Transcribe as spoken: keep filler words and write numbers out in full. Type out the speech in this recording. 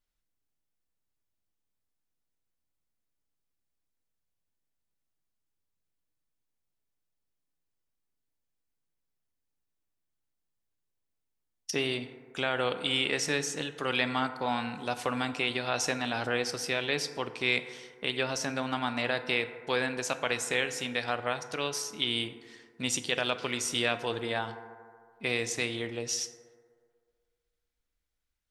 Sí, claro, y ese es el problema con la forma en que ellos hacen en las redes sociales, porque ellos hacen de una manera que pueden desaparecer sin dejar rastros y ni siquiera la policía podría eh, seguirles.